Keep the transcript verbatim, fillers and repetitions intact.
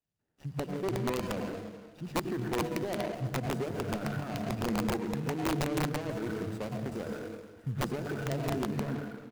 But I didn't know about it. Get your vote today at Progressive dot com to claim over twenty-eight million dollars in self-possession. Progressive Casualty Insurance.